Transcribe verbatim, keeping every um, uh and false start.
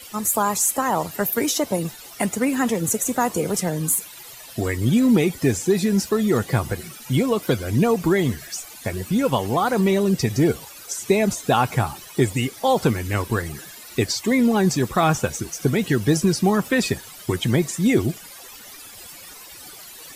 com slash style for free shipping and three hundred sixty-five day returns. When you make decisions for your company, you look for the no-brainers. And if you have a lot of mailing to do, Stamps dot com is the ultimate no-brainer. It streamlines your processes to make your business more efficient, which makes you